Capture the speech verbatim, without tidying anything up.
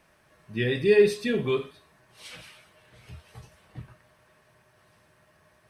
The idea is still good.